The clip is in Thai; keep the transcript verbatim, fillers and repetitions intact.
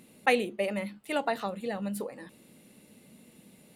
ไปหลีเป๊ะไหมที่เราไปคราวที่แล้วมันสวยนะ